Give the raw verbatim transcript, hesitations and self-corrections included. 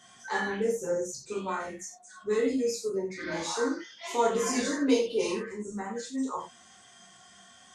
Analysis provides very useful information for decision making in the management of